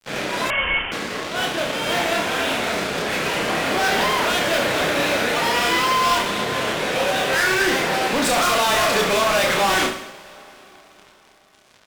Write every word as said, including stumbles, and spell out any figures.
Woensdag dit belangrijke baan.